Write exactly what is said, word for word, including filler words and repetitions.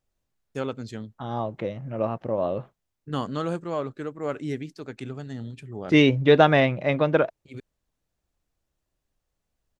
te llama la atención. Ah, ok, no los has probado. No, no los he probado, los quiero probar y he visto que aquí los venden en muchos lugares. Sí, yo también he encontrado. Y